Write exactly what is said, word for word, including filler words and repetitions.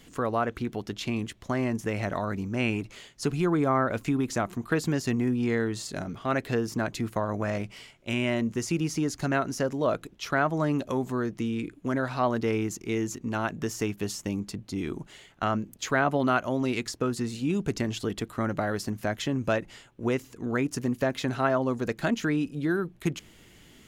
for a lot of people to change plans they had already made. So here we are a few weeks out from Christmas and New Year's. Um, Hanukkah's not too far away. And the C D C has come out and said, look, traveling over the winter holidays is not the safest thing to do. Um, travel not only exposes you potentially to coronavirus infection, but with rates of infection high all over the country, you're could